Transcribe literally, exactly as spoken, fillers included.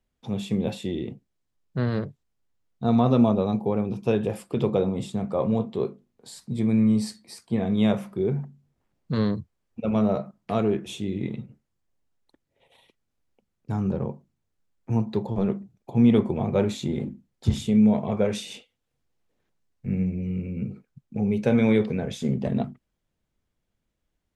楽しみだし、うん。あ、まだまだなんか俺も、例えばじゃあ服とかでもいいし、なんかもっとす自分に好好きな似合う服、うん。まだまだあるし、なんだろう、もっとこのコミュ力も上がるし、自信も上がるし、うーん、もう見た目も良くなるし、みたいな。